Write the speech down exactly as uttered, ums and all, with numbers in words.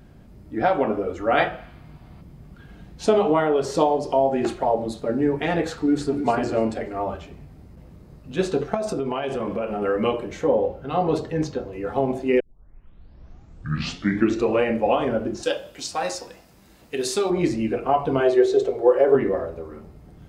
You have one of those, right? Summit Wireless solves all these problems with our new and exclusive MyZone technology. Just a press of the MyZone button on the remote control, and almost instantly your home theater your speaker's delay and volume have been set precisely. It is so easy you can optimize your system wherever you are in the room.